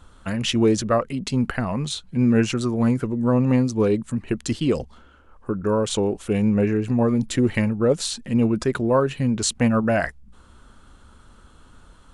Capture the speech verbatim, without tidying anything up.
And she weighs about eighteen pounds and measures the length of a grown man's leg from hip to heel. Her dorsal fin measures more than two handbreadths, and it would take a large hand to span her back.